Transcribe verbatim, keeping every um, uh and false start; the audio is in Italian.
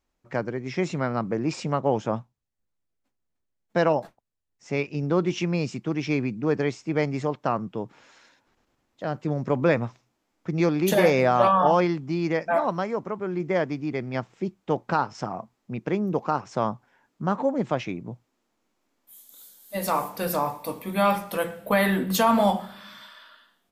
La tredicesima è una bellissima cosa, però se in dodici mesi tu ricevi due o tre stipendi soltanto, c'è un attimo un problema. Quindi ho l'idea, Cioè, no, ho il dire, no. no, ma io ho proprio l'idea di dire mi affitto casa, mi prendo casa, ma come facevo? Esatto, esatto. Più che altro è quel, diciamo.